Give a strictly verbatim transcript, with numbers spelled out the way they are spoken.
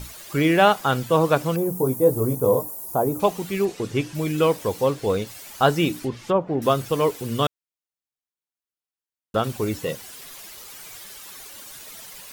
ক্ৰীড়া আন্তঃগাঁথনিৰ সৈতে জড়িত চাৰিশ কোটিৰো অধিক মূল্যৰ প্ৰকল্পই আজি উত্তৰ পূৰ্বাঞ্চলৰ উন্নয়ন প্ৰদান কৰিছে।